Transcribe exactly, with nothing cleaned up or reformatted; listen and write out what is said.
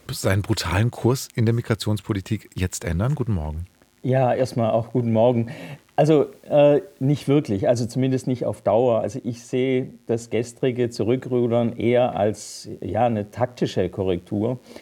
seinen brutalen Kurs in der Migrationspolitik jetzt ändern? Guten Morgen. Ja, erstmal auch guten Morgen. Also äh, nicht wirklich, also zumindest nicht auf Dauer. Also ich sehe das gestrige Zurückrudern eher als ja, eine taktische Korrektur.